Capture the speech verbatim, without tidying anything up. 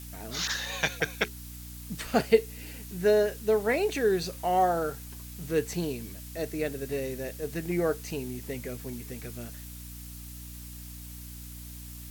Island. But the the Rangers are the team at the end of the day, that the New York team you think of when you think of a